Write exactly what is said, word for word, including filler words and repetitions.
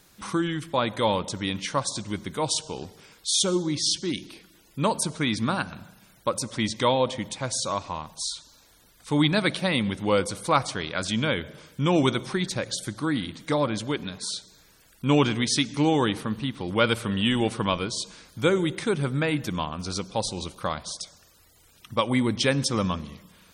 proved by God to be entrusted with the gospel, so we speak, not to please man, but to please God who tests our hearts. For we never came with words of flattery, as you know, nor with a pretext for greed, God is witness. Nor did we seek glory from people, whether from you or from others, though we could have made demands as apostles of Christ. But we were gentle among you,